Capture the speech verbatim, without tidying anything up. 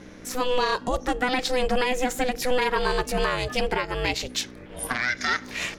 Съм от далечна Индонезия, селекционера на национален тим Драган Нешич.